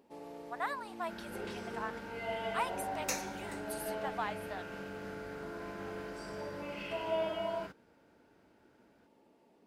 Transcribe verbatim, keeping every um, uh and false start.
When I leave my kids in kindergarten, I expect you to supervise them.